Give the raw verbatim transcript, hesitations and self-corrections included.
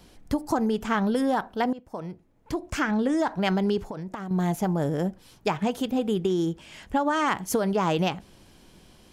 ทุกคนมีทางเลือกและมีผลทุกทางเลือกเนี่ยมันมีผลตามมาเสมออยากให้คิดให้ดีๆเพราะว่าส่วนใหญ่เนี่ย